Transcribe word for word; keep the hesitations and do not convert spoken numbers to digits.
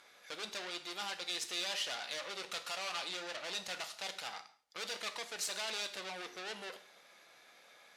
xubinta weydiimaha dhageystayaasha ee cudurka corona iyo warcelinta dhakhtarka cudurka covid sagaal iyo toban wuxuu